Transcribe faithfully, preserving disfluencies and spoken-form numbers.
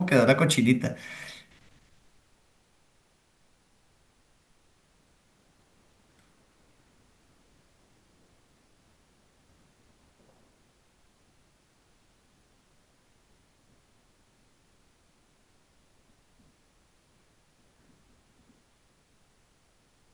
quedó la cochinita.